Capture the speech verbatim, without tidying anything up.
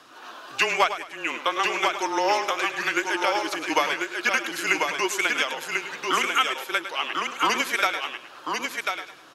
jum wàcce ci ñun te jum wàcc ko lool ndax ay julli lañ ay taalibe Sëñ Tuubaa lañ ci dëkk bi fi lañ juddoo fi lañ yaroo luñ amit fi lañ ko amee luñu fi daal amit luñu fi daal